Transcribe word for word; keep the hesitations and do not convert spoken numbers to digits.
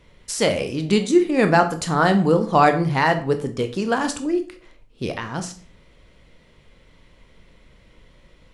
"Say, did you hear about the time Will Hardin had with the Dickie last week?" he asked.